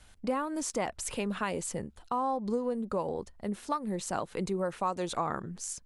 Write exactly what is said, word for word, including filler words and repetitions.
Down the steps came Hyacinth, all blue and gold, and flung herself into her father's arms.